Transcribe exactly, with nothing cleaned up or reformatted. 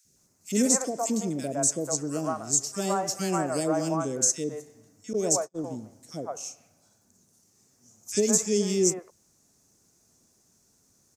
If you ever stop thinking about himself as a runner, his trainer, trainer Ray Weinberg said he always called him coach. thirty-three years